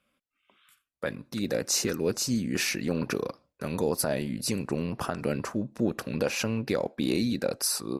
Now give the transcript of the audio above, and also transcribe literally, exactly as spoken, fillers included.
本地的切罗基语使用者能够在语境中判断出不同的声调别义的词。